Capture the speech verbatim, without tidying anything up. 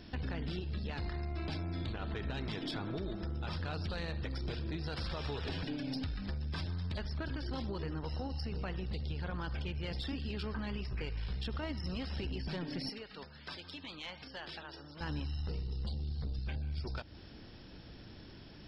Калі як. На пытанне «чаму» адказвае экспертыза свабоды. Эксперты свабоды, навукоўцы і палітыкі, грамадскія дзеячы і журналісты шукаюць зместы і сэнсы свету, які мяняецца разам з намі. Шука...